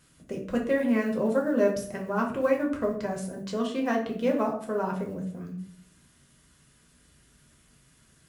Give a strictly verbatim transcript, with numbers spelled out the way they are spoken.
They put their hands over her lips and laughed away her protests until she had to give up for laughing with them.